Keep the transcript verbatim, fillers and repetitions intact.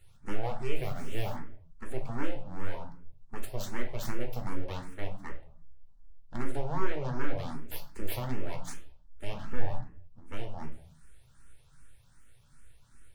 The idea of the great will which was represented in their fabric. With the war in the Netherlands to somewhat, therefore, they won.